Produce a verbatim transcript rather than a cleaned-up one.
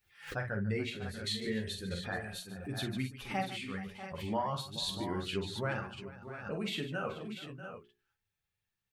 like our nation has experienced in the past. It's a recapturing of lost spiritual ground. And we should note, we should note